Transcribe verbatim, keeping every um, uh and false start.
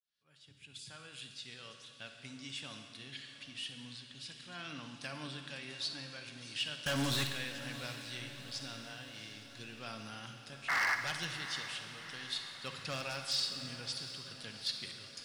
Właśnie przez całe życie od lat pięćdziesiątych piszę muzykę sakralną. Ta muzyka jest najważniejsza, ta muzyka jest najbardziej znana i grywana. Także bardzo się cieszę, bo to jest doktorat z Uniwersytetu Katolickiego.